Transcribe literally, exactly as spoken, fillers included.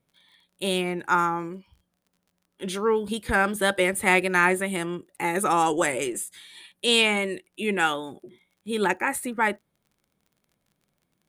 And um Drew, he comes up antagonizing him as always. And, you know, he like, I see right